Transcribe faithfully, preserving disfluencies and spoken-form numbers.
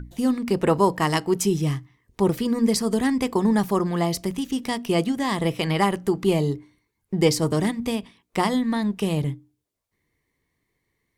que provoca la cuchilla. Por fin un desodorante con una fórmula específica que ayuda a regenerar tu piel. Desodorante Calm and Care.